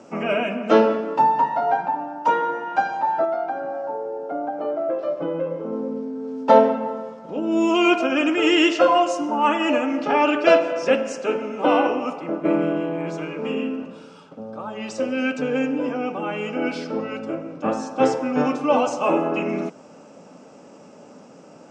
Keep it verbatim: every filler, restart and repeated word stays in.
Holten mich aus meinem Kerker, setzten auf die Esel mit, geißelten mir meine Schultern, dass das Blut floss auf den